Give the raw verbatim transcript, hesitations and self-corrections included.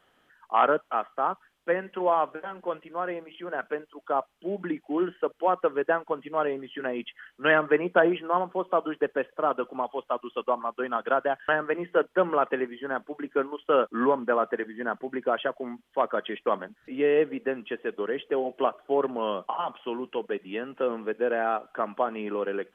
Arăt asta pentru a avea în continuare emisiunea, pentru ca publicul să poată vedea în continuare emisiunea aici. Noi am venit aici, nu am fost aduși de pe stradă, cum a fost adusă doamna Doina Gradea. Noi am venit să dăm la televiziunea publică, nu să luăm de la televiziunea publică, așa cum fac acești oameni. E evident ce se dorește, o platformă absolut obedientă în vederea campaniilor electorale.